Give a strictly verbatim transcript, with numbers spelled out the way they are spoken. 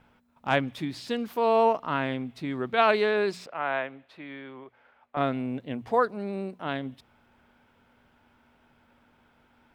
I'm too sinful, I'm too rebellious, I'm too unimportant, I'm